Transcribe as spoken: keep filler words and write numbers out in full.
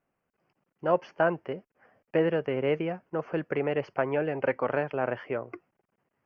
No obstante, Pedro de Heredia no fue el primer español en recorrer la región.